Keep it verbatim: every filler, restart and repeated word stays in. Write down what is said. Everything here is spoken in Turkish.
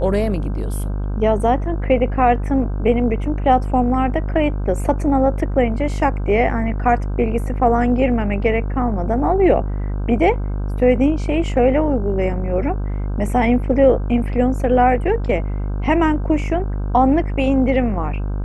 Oraya mı gidiyorsun? Ya zaten kredi kartım benim bütün platformlarda kayıtlı. Satın ala tıklayınca şak diye hani kart bilgisi falan girmeme gerek kalmadan alıyor. Bir de söylediğin şeyi şöyle uygulayamıyorum. Mesela influ- influencerlar diyor ki hemen koşun, anlık bir indirim var.